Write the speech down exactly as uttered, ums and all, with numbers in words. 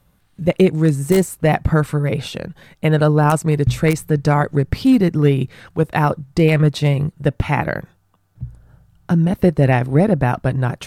that it resists that perforation, and it allows me to trace the dart repeatedly without damaging the pattern. A method that I've read about but not